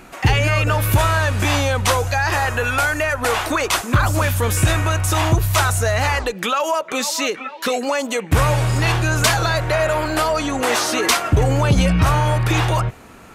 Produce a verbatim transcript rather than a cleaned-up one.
Hey, ain't no fun being broke, I had to learn that real quick. I went from Simba to Mufasa, had to glow up and shit. Cause when you're broke, niggas act like they don't know you and shit. But when you own people